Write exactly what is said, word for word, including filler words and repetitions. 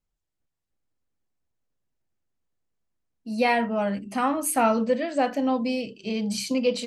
Yer bu arada. Tam saldırır. Zaten o bir e, dişini